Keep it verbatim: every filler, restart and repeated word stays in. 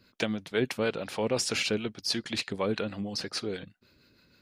damit weltweit an vorderster Stelle bezüglich Gewalt an Homosexuellen.